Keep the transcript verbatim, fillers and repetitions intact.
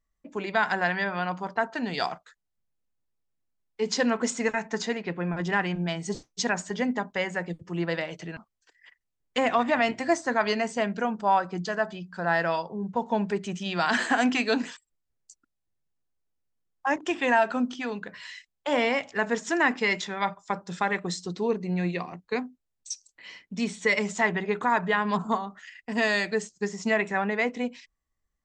Puliva, allora mi avevano portato a New York e c'erano questi grattacieli che puoi immaginare immensi, c'era sta gente appesa che puliva i vetri, no? E ovviamente questo che avviene sempre un po', che già da piccola ero un po' competitiva, anche con, anche con, la- con chiunque. E la persona che ci aveva fatto fare questo tour di New York disse, e sai perché qua abbiamo eh, quest- questi signori che lavano i vetri,